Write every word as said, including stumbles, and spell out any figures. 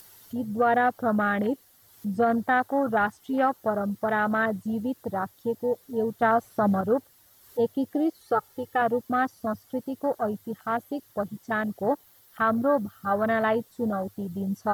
द्वारा प्रमाणित जनताको राष्ट्रिय परम्परामा जीवित राखिएको एउटा समरूप एकीकृत शक्तिका रूपमा संस्कृतिको ऐतिहासिक पहिचानको हाम्रो भावनालाई चुनौती दिन्छ।